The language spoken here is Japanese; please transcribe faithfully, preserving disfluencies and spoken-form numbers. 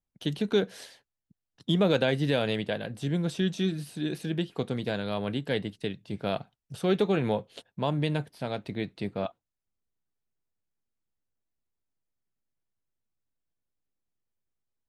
結局、今が大事だよね、みたいな、自分が集中する、するべきことみたいなのが、まあ、理解できてるっていうか、そういうところにも、まんべんなくつながってくるっていうか、